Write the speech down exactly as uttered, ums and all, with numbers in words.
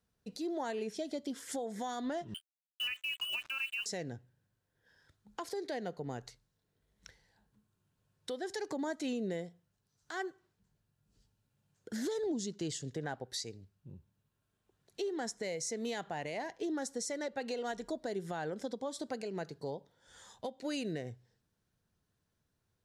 δική μου αλήθεια, γιατί φοβάμαι σένα. Αυτό είναι το ένα κομμάτι. Το δεύτερο κομμάτι είναι αν δεν μου ζητήσουν την άποψή μου. Mm. Είμαστε σε μια παρέα, είμαστε σε ένα επαγγελματικό περιβάλλον, θα το πω στο επαγγελματικό, όπου είναι